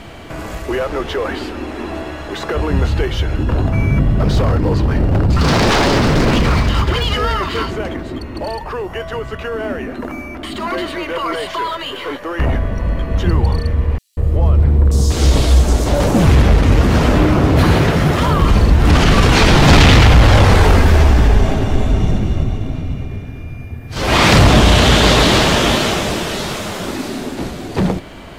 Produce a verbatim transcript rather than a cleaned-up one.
We have no choice. We're scuttling the station. I'm sorry, Mosley. We need to move! ten seconds. All crew, get to a secure area. Storm is reinforced. Follow me. In three, two, one.